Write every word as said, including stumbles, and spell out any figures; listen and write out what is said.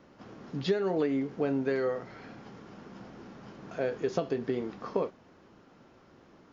generally when there uh, is something being cooked,